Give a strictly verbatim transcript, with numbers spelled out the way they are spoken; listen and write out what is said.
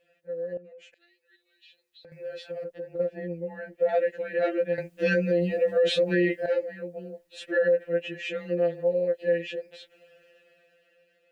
This has been nothing more emphatically evident than the universally amiable spirit which is shown on all occasions.